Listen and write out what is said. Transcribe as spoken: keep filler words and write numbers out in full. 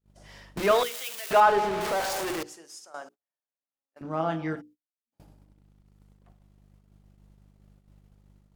The only thing that God is impressed with is his Son. And Ron, you're